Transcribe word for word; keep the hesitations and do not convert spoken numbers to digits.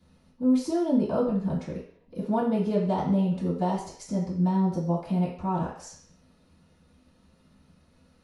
We were soon in the open country, if one may give that name to a vast extent of mounds of volcanic products.